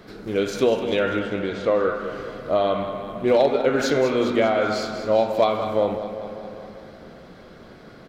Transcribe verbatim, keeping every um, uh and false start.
You know, it's still up in the air who's going to be the starter. Um, you know, all the, every single one of those guys, you know, all five of them,